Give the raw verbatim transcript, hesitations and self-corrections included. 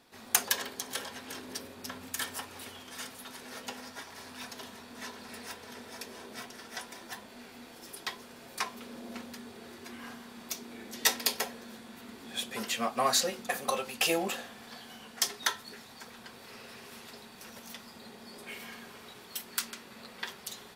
Just pinch them up nicely, haven't got to be killed.